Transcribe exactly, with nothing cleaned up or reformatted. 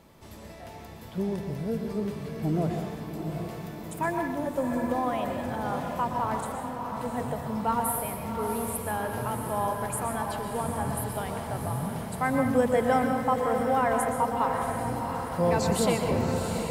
Duhet vetëm të punosh. Çfarë nuk duhet të mundojnë uh, paparë, duhet të humbasin turistët apo personat që duan të vizitojnë këtë vend? Çfarë nuk duhet të lënë pa provuar ose pa parë? Nga përshepur.